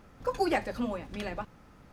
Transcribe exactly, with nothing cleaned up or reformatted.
ก็กูอยากจะขโมยอ่ะมีอะไรปะ